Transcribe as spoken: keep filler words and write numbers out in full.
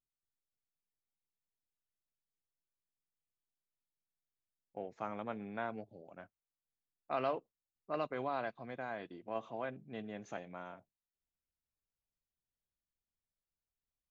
โอ้ฟังแล้วมันน่าโมโหนะอ้าวแล้วแล้วเราไปว่าอะไรเขาไม่ได้ดิเพราะว่าเขาว่าเนียนๆใส่มา